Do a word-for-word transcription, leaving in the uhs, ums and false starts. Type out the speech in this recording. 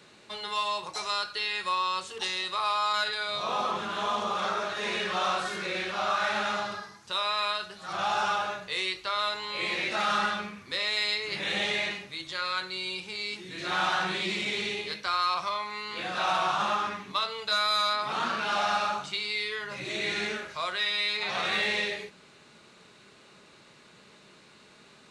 नमो भगवते वासुदेवाय। ओम नमो भगवते वासुदेवाय। तद एतं एतं मे विजानीहि विजानीहि यताहं यताहं मंद मंद धीर धीर हरे हरे।